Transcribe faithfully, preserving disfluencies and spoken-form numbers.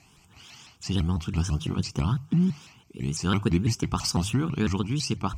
C'est jamais un truc à ceinture, et cetera. Et c'est vrai qu'au début c'était par censure, et aujourd'hui c'est par